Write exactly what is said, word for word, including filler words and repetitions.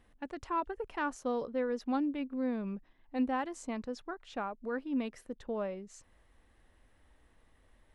At the top of the castle there is one big room, and that is Santa's workshop, where he makes the toys.